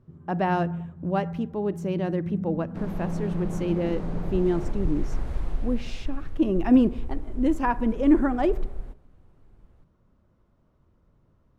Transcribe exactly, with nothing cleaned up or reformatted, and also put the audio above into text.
about what people would say to other people, what professors would say to female students, was shocking. I mean, and this happened in her lifetime.